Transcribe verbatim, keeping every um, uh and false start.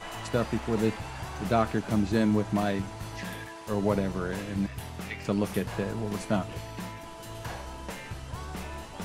stuff before the, the doctor comes in with my, or whatever, and takes a look at uh, what was found.